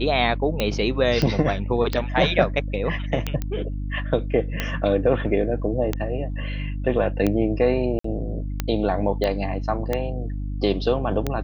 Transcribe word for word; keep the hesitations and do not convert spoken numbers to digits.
A, cứu nghệ sĩ B, một bạn thua trông thấy rồi các kiểu. Ok, ừ đúng là kiểu nó cũng hay thấy, tức là tự nhiên cái im lặng một vài ngày xong cái chìm xuống, mà đúng là